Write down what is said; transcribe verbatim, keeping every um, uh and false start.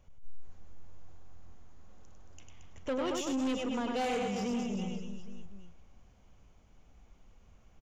Кто очень мне помогает в жизни.